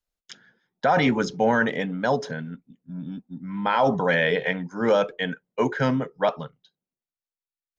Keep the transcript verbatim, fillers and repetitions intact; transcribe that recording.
Dotty was born in Melton Mowbray and grew up in Oakham, Rutland.